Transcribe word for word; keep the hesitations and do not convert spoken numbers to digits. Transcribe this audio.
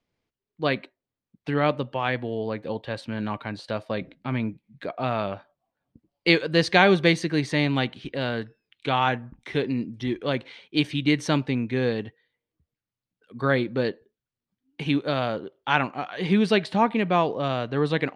like throughout the Bible, like the Old Testament and all kinds of stuff, like, I mean, uh, it, this guy was basically saying like, uh, God couldn't do, like, if he did something good, great, but he, uh, I don't, uh, he was like talking about, uh, there was like an